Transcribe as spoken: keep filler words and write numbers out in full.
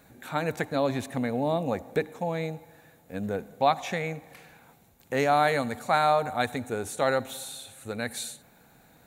kind of technologies coming along, like Bitcoin and the blockchain, A I on the cloud. I think the startups for the next